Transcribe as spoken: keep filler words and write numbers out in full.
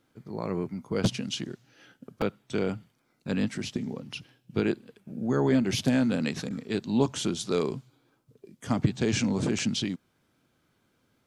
a lot of open questions here, but uh, and interesting ones. But it, where we understand anything, it looks as though computational efficiency